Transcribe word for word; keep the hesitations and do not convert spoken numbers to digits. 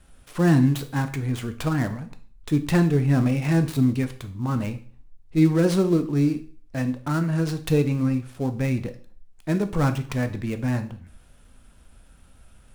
Friends, after his retirement, to tender him a handsome gift of money, he resolutely and unhesitatingly forbade it, and the project had to be abandoned.